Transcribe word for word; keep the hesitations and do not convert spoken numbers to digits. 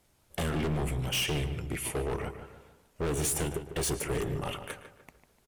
early movie machine before registered as a trademark.